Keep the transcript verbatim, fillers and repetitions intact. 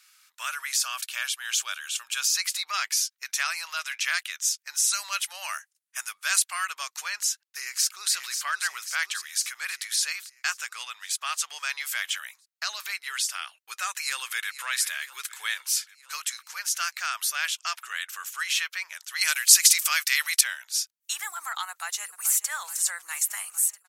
Buttery soft cashmere sweaters from just sixty bucks, Italian leather jackets, and so much more. And the best part about Quince, they exclusively they partner with factories committed to safe, ethical, and responsible manufacturing. Elevate your style without the elevated price tag with Quince. Go to quince.com slash upgrade for free shipping and three sixty-five day returns. Even when we're on a budget, we still deserve nice things.